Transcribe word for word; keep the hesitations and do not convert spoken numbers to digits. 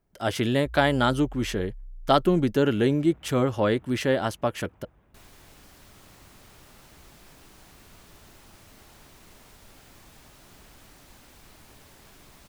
आशिल्ले कांय नाजूक विशय, तातूंभितर लैंगीक छळ हो एक विशय आसपाक शकता.